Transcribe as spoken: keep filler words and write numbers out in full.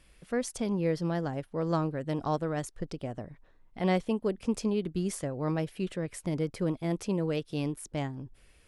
The first ten years of my life were longer than all the rest put together, and I think would continue to be so were my future extended to an Antinoachian span.